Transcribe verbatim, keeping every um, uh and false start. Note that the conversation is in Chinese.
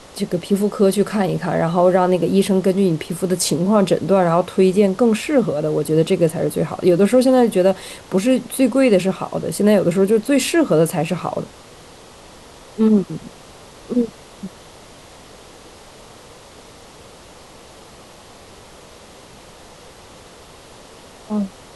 这个皮肤科去看一看，然后让那个医生根据你皮肤的情况诊断，然后推荐更适合的，我觉得这个才是最好的。有的时候现在觉得不是最贵的是好的，现在有的时候就最适合的才是好的。嗯嗯嗯。